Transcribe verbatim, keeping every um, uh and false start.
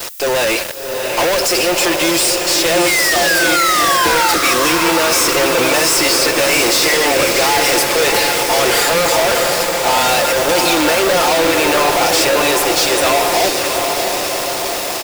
delay, I want to introduce Shannon Salty, who's going to be leading us in the message today and sharing what God has put on her heart. Uh, and what you may not already know about Shelly is that she is all, all